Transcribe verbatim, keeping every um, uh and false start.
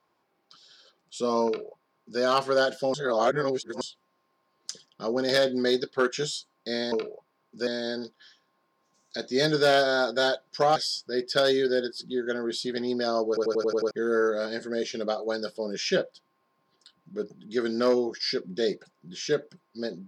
So they offer that phone. I don't know. I went ahead and made the purchase, and then at the end of that uh, that process, they tell you that it's you're going to receive an email with, with, with, with your uh, information about when the phone is shipped, but given no ship date. The shipment